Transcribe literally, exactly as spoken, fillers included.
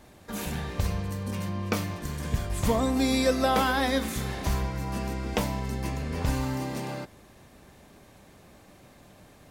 Fully alive.